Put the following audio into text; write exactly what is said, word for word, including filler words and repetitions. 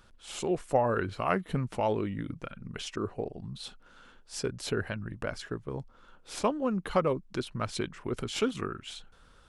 "So far as I can follow you, then, Mister Holmes," said Sir Henry Baskerville, "someone cut out this message with a scissors."